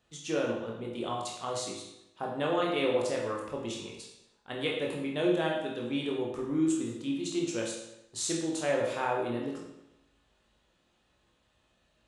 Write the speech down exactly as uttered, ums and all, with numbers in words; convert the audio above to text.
His journal amid the Arctic ices had no idea whatever of publishing it, and yet there can be no doubt that the reader will peruse with the deepest interest the simple tale of how, in a little